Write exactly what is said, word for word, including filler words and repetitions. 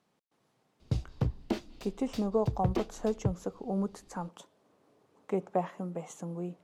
Гэтэл нөгөө Гомбод сольж өмсөх Өмөд цамц гээд байх юм байсангүй.